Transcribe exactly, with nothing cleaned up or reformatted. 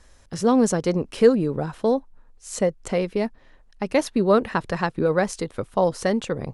"As long as I didn't kill you, Raffle," said Tavia, "I guess we won't have to have you arrested for false entering."